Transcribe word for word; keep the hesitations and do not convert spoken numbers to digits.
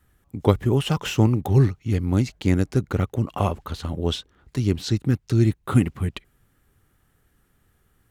گوپھہِ اوس اکھ سوٚن گوٚل ییمہِ مٔنزۍ کٕنہِ تہٕ گرکُن آب کھسان اوس تہٕ ییمہِ سۭتۍ مےٚ تۭرِ کنڈی پھٔٹۍ۔